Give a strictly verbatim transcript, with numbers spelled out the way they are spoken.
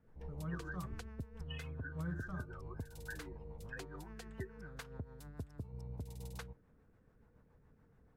Wait, why did it stop? Why did it stop?